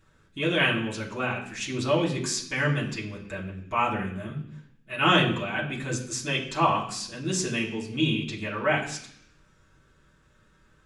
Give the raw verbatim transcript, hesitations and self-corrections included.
The other animals are glad, for she was always experimenting with them and bothering them, and I am glad because the snake talks, and this enables me to get a rest.